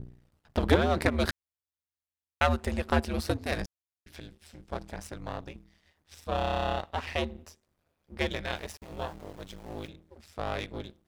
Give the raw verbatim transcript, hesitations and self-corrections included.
طب قبل ما نكمل بعض التعليقات اللي وصلتنا في في البودكاست الماضي، فأحد قال لنا اسمه ما هو مجهول، فيقول